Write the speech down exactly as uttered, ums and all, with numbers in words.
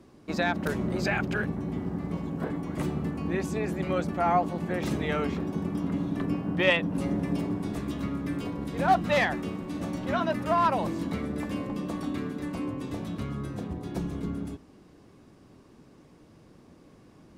He's after it. He's after it. This is the most powerful fish in the ocean. Bit. Get up there. Get on the throttles.